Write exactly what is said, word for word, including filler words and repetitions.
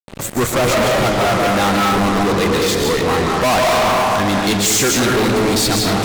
refreshing to talk about the non-related storyline, but I mean, it's certainly going to be something